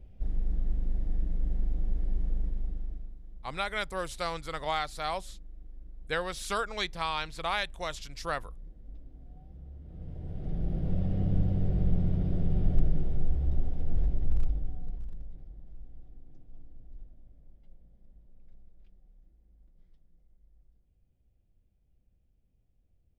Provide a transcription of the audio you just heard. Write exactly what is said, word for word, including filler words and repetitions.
I'm not going to throw stones in a glass house. There was certainly times that I had questioned Trevor.